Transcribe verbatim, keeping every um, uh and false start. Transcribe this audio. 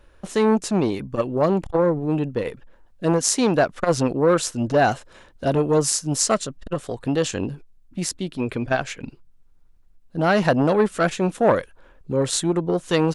nothing to me but one poor wounded babe, and it seemed at present worse than death that it was in such a pitiful condition, bespeaking compassion. And I had no refreshing for it, nor suitable things